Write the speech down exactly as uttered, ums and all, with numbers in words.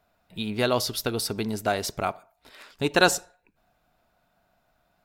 I wiele osób z tego sobie nie zdaje sprawy. No i teraz